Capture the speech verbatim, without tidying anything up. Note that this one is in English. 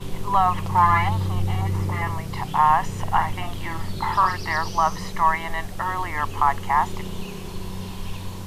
love Brian. He is family to us. I think you've heard their love story in an earlier podcast.